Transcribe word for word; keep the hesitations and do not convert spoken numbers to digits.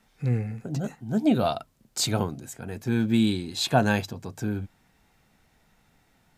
うん、な何が違うんですかね。 トゥービー しかない人と トゥービー